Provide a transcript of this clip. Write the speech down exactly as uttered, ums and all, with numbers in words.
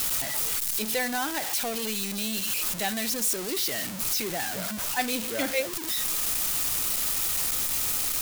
If they're not totally unique, then there's a solution to them. Yeah. I mean, yeah. right?